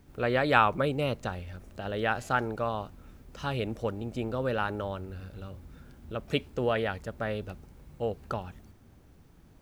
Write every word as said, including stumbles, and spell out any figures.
ระยะยาวไม่แน่ใจครับแต่ระยะสั้นก็ถ้าเห็นผลจริงๆก็เวลานอนนะแล้วเราพลิกตัวอยากจะไปแบบโอบกอด